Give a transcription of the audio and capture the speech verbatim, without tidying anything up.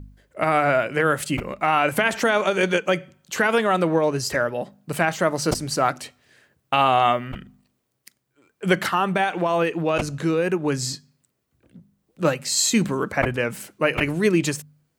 Uh, there are a few. Uh, the fast travel, uh, the, the, like traveling around the world is terrible. The fast travel system sucked. Um, the combat, while it was good, was like super repetitive. Like, like really just